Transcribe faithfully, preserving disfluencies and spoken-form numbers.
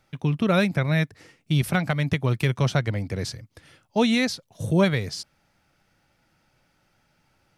cultura de Internet y, francamente, cualquier cosa que me interese. Hoy es jueves.